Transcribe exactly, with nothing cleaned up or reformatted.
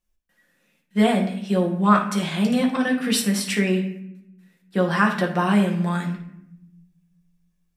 Then you'll want to hang it on a Christmas tree. You'll have to buy him one.